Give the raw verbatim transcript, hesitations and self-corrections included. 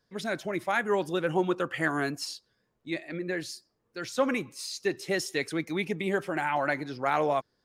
percent of twenty-five year olds live at home with their parents. Yeah. I mean, there's, there's so many statistics. We could, we could be here for an hour and I could just rattle off